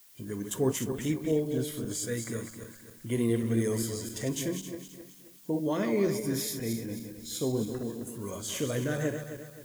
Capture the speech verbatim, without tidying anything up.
They would torture people just for the sake of getting everybody else's attention. But why is this statement so important for us? Should I not have